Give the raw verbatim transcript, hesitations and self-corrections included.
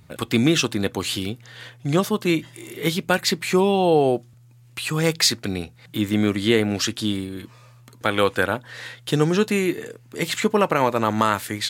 αποτιμήσω την εποχή, νιώθω ότι έχει υπάρξει πιο, πιο έξυπνη η δημιουργία, η μουσική παλαιότερα, και νομίζω ότι έχεις πιο πολλά πράγματα να μάθεις